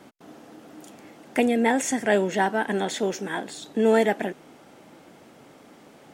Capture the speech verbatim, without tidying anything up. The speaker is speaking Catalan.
Canyamel s'agreujava en els seus mals: no era prenent.